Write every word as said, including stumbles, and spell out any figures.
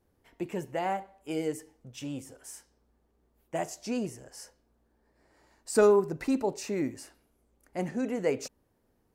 Because that is Jesus. That's Jesus. So the people choose. And who do they choose?